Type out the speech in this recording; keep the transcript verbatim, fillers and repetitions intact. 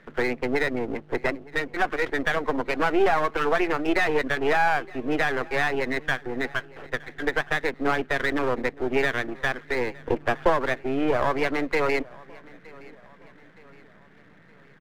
soy ingeniero en especialista en tema, pero intentaron como que no había otro lugar y no mira, y en realidad si mira lo que hay en esa en esa intersección de esas calles, no hay terreno donde pudiera realizarse estas obras, y obviamente hoy en